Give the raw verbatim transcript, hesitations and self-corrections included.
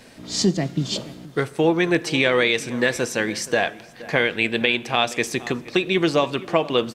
势在必行。 Reforming the T R A is a necessary step. Currently, the main task is to completely resolve the problems